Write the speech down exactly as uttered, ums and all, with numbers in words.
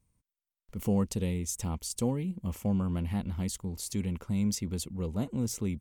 Before today's top story, a former Manhattan High School student claims he was relentlessly